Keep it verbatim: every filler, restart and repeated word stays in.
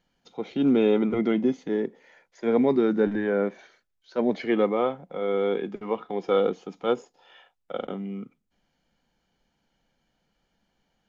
ce profil, mais, mais donc dans l'idée, c'est c'est vraiment de- d'aller euh, s'aventurer là-bas euh, et de voir comment ça, ça se passe. Euh,